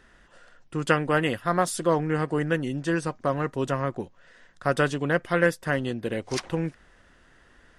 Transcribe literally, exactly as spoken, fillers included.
두 장관이 하마스가 억류하고 있는 인질 석방을 보장하고 가자 지구내 팔레스타인인들의 고통